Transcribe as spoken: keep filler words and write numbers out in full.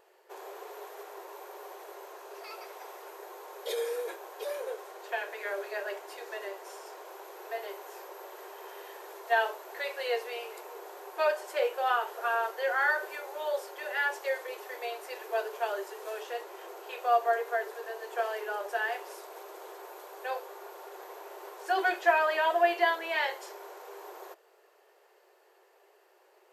Trying to figure out, we got like two minutes. Minutes. Now, quickly as we about to take off, um, there are a few rules. Do ask everybody to remain seated while the trolley is in motion. Keep all body parts within the trolley at all times. Nope. Silver trolley all the way down the end.